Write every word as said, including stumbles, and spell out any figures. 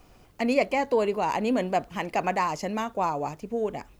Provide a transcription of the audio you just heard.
อันนี้อย่าแก้ตัวดีกว่าอันนี้เหมือนแบบหันกลับมาด่าฉันมากกว่าว่ะที่พูดอ่ะ